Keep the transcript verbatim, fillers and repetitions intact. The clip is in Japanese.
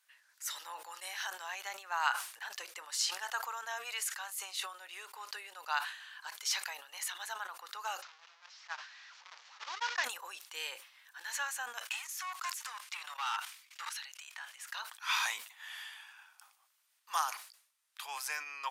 そのごねんはんの間には何といっても新型コロナウイルス感染症の流行というのがあって、社会のねさまざまなことが変わりました。コロナ禍において花澤さんの演奏活動っていうのはどうされていたんですか？はい、まあ当然の